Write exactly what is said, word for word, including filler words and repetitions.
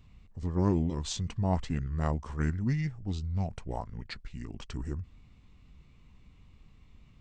The role of Saint Martin malgré lui was not one which appealed to him.